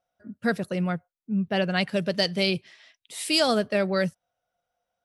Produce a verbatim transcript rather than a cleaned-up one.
perfectly more better than I could, but that they feel that they're worth